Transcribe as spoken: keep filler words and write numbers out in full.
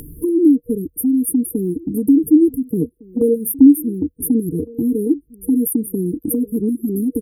फोरमायफोरा सरासनस्रा दिदोमथिनि थाखाय बेलासिनि समाव सोनारो आरो सरासनस्रा जाथारनो हाया